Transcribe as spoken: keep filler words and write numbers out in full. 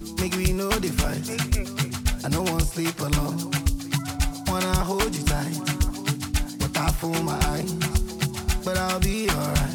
Make me no device. I don't want to sleep alone. Wanna hold you tight, but I fool my eyes. But I'll be alright.